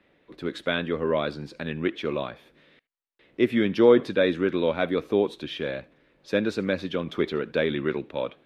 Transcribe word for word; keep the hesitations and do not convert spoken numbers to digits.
to expand your horizons and enrich your life. If you enjoyed today's riddle or have your thoughts to share, send us a message on Twitter at Daily Riddle Pod.